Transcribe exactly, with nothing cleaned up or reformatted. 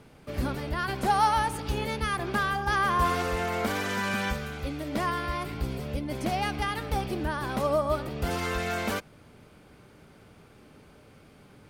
Coming out of doors, in and out of my life. In the night, in the day, I've got to make it my own.